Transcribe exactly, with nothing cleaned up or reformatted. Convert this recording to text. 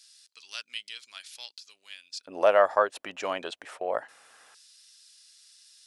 but let me give my fault to the winds, and let our hearts be joined as before.